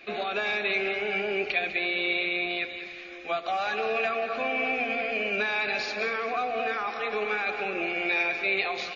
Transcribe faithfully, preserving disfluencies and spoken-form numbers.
ضلال كبير وقالوا لو كنا نسمع أو نعقل ما كنا في أصحاب